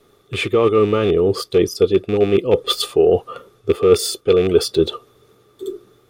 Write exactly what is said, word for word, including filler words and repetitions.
The Chicago Manual states that it normally opts for the first spelling listed.